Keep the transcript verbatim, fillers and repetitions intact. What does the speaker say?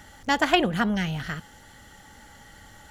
น่าจะให้หนูทำไงอะคะ